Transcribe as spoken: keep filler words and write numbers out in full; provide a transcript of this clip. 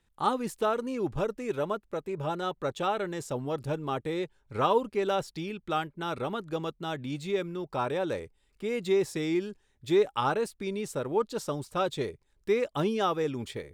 આ વિસ્તારની ઉભરતી રમત પ્રતિભાના પ્રચાર અને સંવર્ધન માટે રાઉરકેલા સ્ટીલ પ્લાન્ટના રમતગમતના ડીજીએમનું કાર્યાલય કે જે સેઈલ, જે આરએસપીની સર્વોચ્ચ સંસ્થા છે, તે અહીં આવેલું છે.